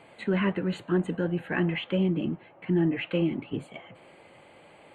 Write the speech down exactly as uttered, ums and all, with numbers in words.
who have the responsibility for understanding can understand, he said.